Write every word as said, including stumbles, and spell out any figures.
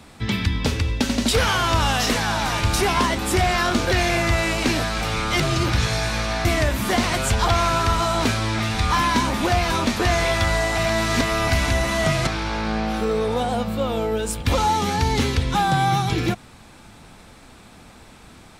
God, God damn me, if that's all I will be. Whoever is pulling